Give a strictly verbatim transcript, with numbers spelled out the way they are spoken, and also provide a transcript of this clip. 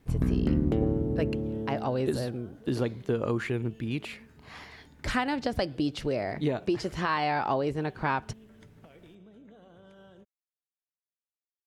entity. Like I always is, am. Is like the ocean, the beach? Kind of just like beach wear. Yeah. Beach attire, always in a crop top.